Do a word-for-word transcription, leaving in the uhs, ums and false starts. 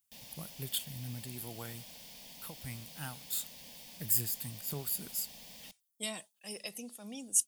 quite literally in a medieval way, copying out existing sources. Yeah, I, I think for me this